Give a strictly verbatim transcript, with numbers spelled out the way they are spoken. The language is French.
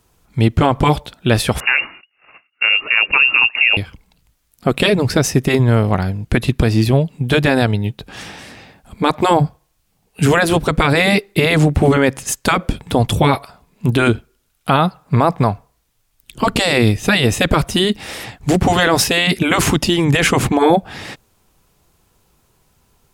Mais peu importe la surface. Ok, donc ça c'était une, voilà, une petite précision de dernière minute. Maintenant, je vous laisse vous préparer et vous pouvez mettre stop dans trois, deux, un, maintenant. Ok, ça y est, c'est parti. Vous pouvez lancer le footing d'échauffement.